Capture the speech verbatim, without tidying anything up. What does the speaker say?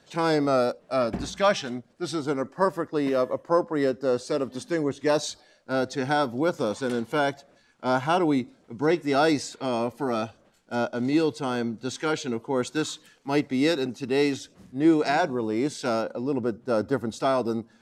time uh, uh, discussion, this is a perfectly uh, appropriate uh, set of distinguished guests uh, to have with us. And in fact, uh, how do we break the ice uh, for a, a mealtime discussion? Of course, this might be it in today's new ad release, uh, a little bit uh, different style than